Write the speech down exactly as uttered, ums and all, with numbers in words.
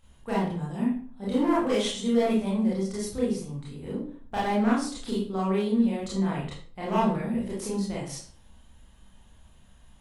Grandmother, I do not wish to do anything that is displeasing to you, but I must keep Laureen here tonight, and longer if it seems best.